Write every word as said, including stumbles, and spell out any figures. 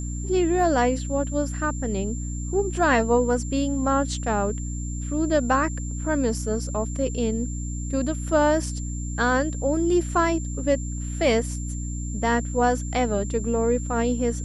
He realized what was happening. Hoopdriver was being marched out through the back premises of the inn to the first and only fight with fists that was ever to glorify his